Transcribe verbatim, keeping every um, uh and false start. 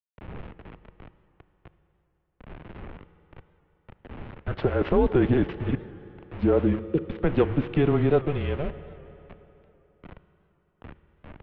अच्छा ऐसा होता है क्या इसमें? ज्यादा इसमें जंप स्केयर वगैरह तो नहीं है ना?